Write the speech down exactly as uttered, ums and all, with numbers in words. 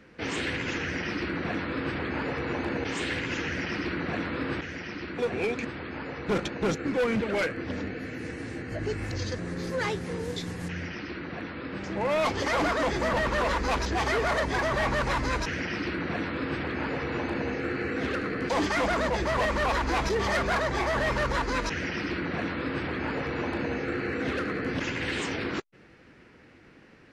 Going away. A bit frightened.